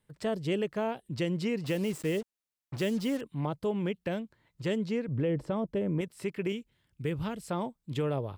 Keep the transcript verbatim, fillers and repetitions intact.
ᱞᱟᱠᱪᱟᱨ ᱡᱮᱞᱮᱠᱟ ᱡᱚᱧᱡᱤᱨ ᱡᱟᱱᱤ ᱥᱮ ᱡᱚᱧᱡᱤᱨ ᱢᱟᱛᱚᱢ ᱢᱤᱫᱴᱟᱝ ᱡᱚᱧᱡᱤᱨ ᱵᱞᱮᱰ ᱥᱟᱣᱛᱮ ᱢᱤᱫ ᱥᱤᱠᱲᱤ ᱵᱮᱣᱦᱟᱨ ᱥᱟᱣ ᱡᱚᱲᱟᱣᱟ ᱾